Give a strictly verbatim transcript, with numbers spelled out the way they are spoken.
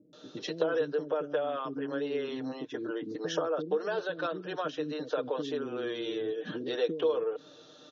Solicitare din partea Primăriei Municipiului Timișoara. Urmează ca în prima ședință a Consiliului Director